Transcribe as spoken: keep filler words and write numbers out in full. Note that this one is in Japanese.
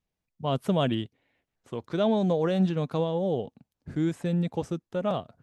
まあ、つまり、そう、果物のオレンジの皮を風船にこすったら、